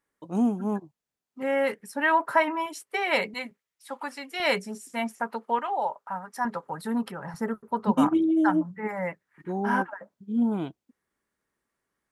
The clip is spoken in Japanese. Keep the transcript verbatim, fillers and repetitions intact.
うんうん。で、それを解明して、で、食事で実践したところ、あの、ちゃんとこうじゅうにキロ痩せることえができたえ。ので、はどうい。うん。